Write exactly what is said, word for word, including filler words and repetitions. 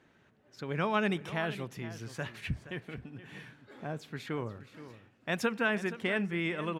So we don't want any casualties this afternoon. That's for sure. And sometimes it can be a little